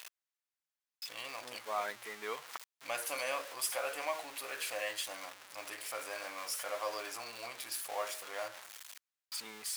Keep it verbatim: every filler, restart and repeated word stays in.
Sim, não, não tem. Vai, entendeu? Mas também os caras têm uma cultura diferente, né, meu? Não tem o que fazer, né, meu? Os caras valorizam muito o esporte, tá ligado? Sim, sim.